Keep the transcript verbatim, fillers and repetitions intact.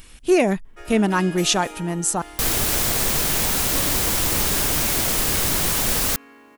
Here came an angry shout from inside.